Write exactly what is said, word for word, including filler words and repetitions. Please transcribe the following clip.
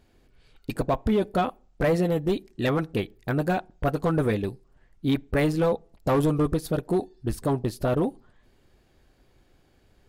ఇక పప్పు యొక్క ప్రైస్ అనేది లెవెన్ కే అనగా పదకొండు వేలు. ఈ ప్రైస్లో థౌజండ్ రూపీస్ వరకు డిస్కౌంట్ ఇస్తారు.